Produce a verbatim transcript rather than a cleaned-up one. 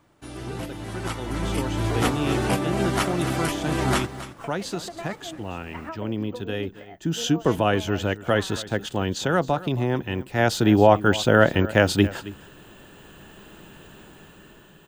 With the critical resources they need in the twenty-first century Crisis Text Line. Joining me today, two supervisors at Crisis Text Line, Sarah Buckingham and Cassidy Walker. Sarah and Cassidy,